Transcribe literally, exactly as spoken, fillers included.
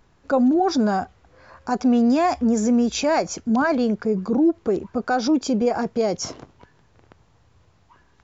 можно от меня не замечать маленькой группой, покажу тебе опять.